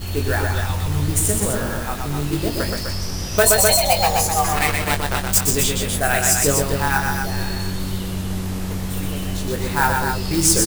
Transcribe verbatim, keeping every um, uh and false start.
figure out how can we be similar, how can we be different. But secondly, expositions that I still have would have research.